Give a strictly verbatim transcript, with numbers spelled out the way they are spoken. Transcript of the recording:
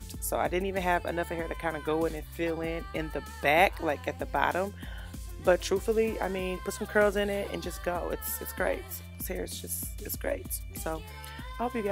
So I didn't even have enough hair to kind of go in and fill in in the back, like at the bottom. But truthfully, I mean, put some curls in it and just go. It's it's great. This hair is just, it's great. So I hope you guys